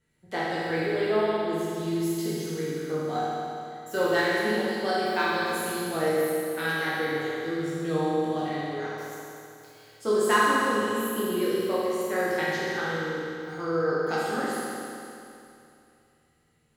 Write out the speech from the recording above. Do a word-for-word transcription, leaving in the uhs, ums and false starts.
that the Great Whale was used to drink her blood. So that is the only blood they found at the scene was on that very trip. There was no blood anywhere else. So the Saffron police immediately focused their attention on her customers.